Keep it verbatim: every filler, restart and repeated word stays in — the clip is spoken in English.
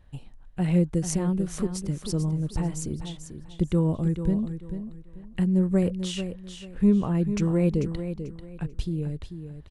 I heard the sound of footsteps along the passage. The door opened, and the wretch, whom I dreaded, appeared.